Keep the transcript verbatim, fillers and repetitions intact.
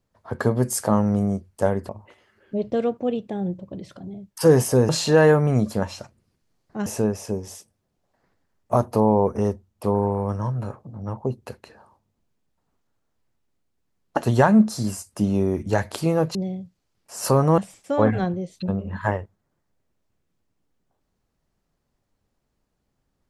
博物館見に行ったりとか。メトロポリタンとかですかね。そうです、そうです。試合を見に行きました。あ、そうです、そうです。あと、えっと、なんだろうな、どこ行ったっけな。あと、ヤンキースっていう野球のチーム、ね。その、あ、そう親なんですね。とに、はい。